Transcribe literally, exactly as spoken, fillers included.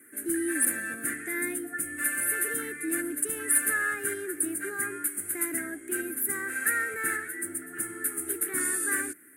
И заботой согреть людей своим теплом торопится она.